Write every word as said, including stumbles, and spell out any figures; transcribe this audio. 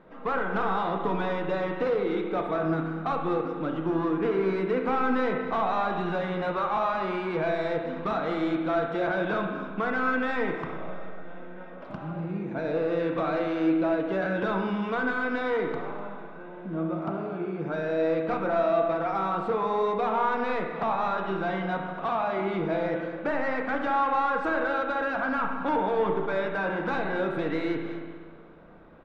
वरना तुम्हें देते कफन, अब मजबूरी दिखाने आज ज़ैनब आई है, भाई का चहलम मनाने आई है, भाई का चहलम मनाने नब आई है, कब्र पर आंसू बहाने आज ज़ैनब आई है, बेखजावा सर बरहना ऊंट पे दर दर फिरी